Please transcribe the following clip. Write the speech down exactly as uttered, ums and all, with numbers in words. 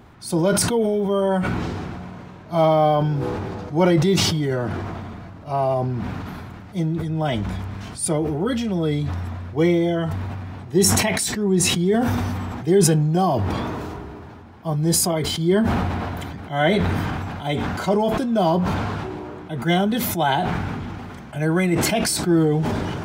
So let's go over um, what I did here um, in, in length. So originally, where this tech screw is here, there's a nub on this side here. All right, I cut off the nub, I ground it flat, and I ran a tech screw